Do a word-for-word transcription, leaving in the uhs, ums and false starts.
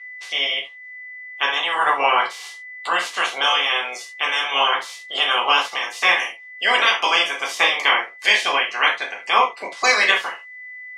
feed, and then you were to watch Brewster's Millions, and then watch, you know, Last Man Standing, you would not believe that the same guy visually directed them. They look completely different.